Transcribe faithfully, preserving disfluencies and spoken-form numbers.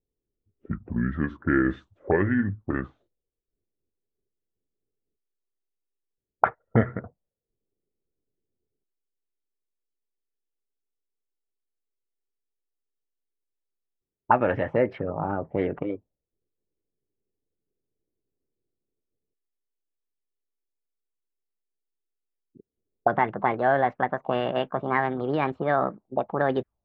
Si tú dices que es fácil, pues Ah, pero se has hecho. Ah, ok, ok. Total, total. Yo los platos que he cocinado en mi vida han sido de puro YouTube.